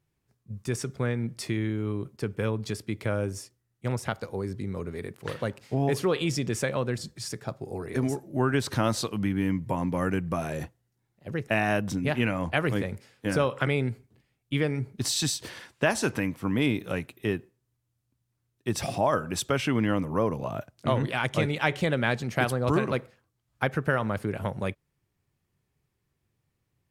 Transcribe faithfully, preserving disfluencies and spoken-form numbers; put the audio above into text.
discipline to to build just because you almost have to always be motivated for it. Like well, it's really easy to say, oh, there's just a couple Oreos. And we're, we're just constantly being bombarded by everything, ads and, yeah, you know, everything. Like, yeah. So, I mean, even it's just, that's the thing for me. Like it, it's hard, especially when you're on the road a lot. Oh mm-hmm. yeah. I can't, like, I can't imagine traveling all the time. Like I prepare all my food at home. Like